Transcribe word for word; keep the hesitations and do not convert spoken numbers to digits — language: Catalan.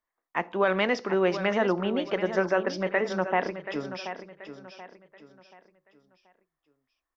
Actualment es produeix més alumini que tots els altres metalls no fèrrics junts.